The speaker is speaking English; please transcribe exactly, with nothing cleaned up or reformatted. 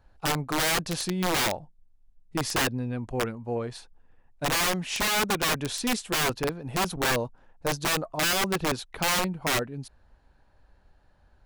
I'm glad to see you all," he said in an important voice, "and I am sure that our deceased relative in his will has done all that his kind heart